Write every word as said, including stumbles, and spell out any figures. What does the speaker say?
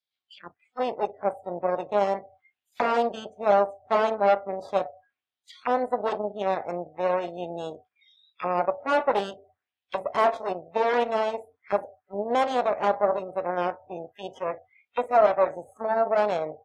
completely custom built again. Fine details, fine workmanship, tons of wooden here, and very unique. Uh, the property is actually very nice, has many other outbuildings that are not being featured. This, however, is a small run-in